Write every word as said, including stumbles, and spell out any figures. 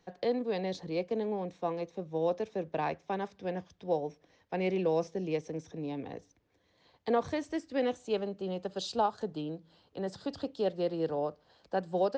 Inwoners rekeninge ontvang het vir waterverbruik vanaf twintig twaalf, wanneer die laaste lesings geneem is. In Augustus twintig sewentien het 'n verslag gedien en is goedgekeur deur die Raad dat water